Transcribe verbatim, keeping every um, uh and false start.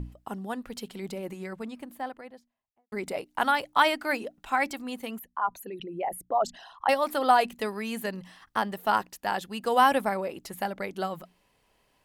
on one particular day of the year when you can celebrate it every day. And I, I agree. Part of me thinks absolutely yes. But I also like the reason and the fact that we go out of our way to celebrate love